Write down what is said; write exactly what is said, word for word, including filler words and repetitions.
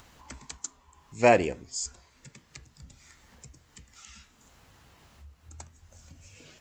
variables.